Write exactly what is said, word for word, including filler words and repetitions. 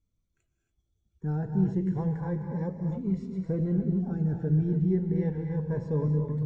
Da diese Krankheit erblich ist, können in einer Familie mehrere Personen betroffen